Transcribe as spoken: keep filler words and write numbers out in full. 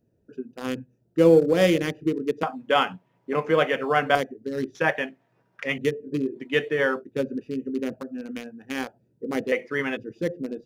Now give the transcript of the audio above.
of the time, go away and actually be able to get something done. You don't feel like you have to run back at the very second and get the, to get there because the machine's going to be done in a minute and a half. It might take three minutes or six minutes.